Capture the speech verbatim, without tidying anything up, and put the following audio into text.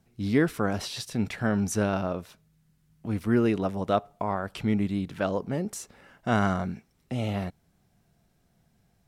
year for us just in terms of we've really leveled up our community development. Um, and